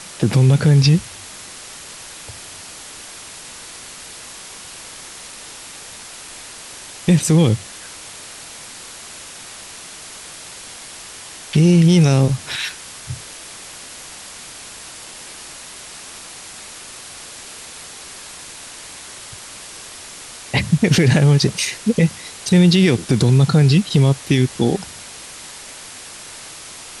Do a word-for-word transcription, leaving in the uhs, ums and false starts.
ってどんな感じ？え、すごい。えー、いいな。羨ましい。え、ちなみに授業ってどんな感じ？暇っていうと。